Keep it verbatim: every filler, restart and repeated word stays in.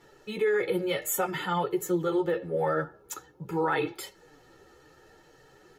and yet somehow it's a little bit more bright.